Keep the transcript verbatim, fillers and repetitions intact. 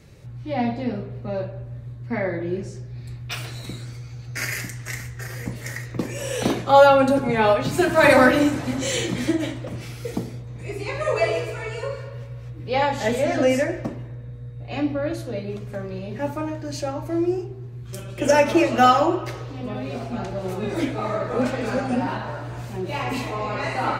Yeah, I do, but priorities. Oh, that one took me out. She said priorities. Is Amber waiting for you? Yeah, she I is. See you later. Amber is waiting for me. Have fun at the show for me? Because I can't go. I know you can't go. Yeah,